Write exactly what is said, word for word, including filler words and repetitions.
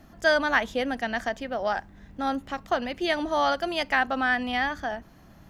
เจอมาหลายเคสเหมือนกันนะคะที่แบบว่านอนพักผ่อนไม่เพียงพอแล้วก็มีอาการประมาณนี้ค่ะ